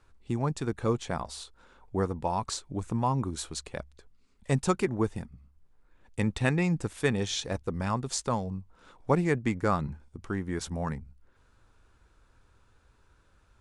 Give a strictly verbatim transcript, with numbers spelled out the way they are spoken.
He went to the coach house, where the box with the mongoose was kept, and took it with him, intending to finish at the mound of stone what he had begun the previous morning.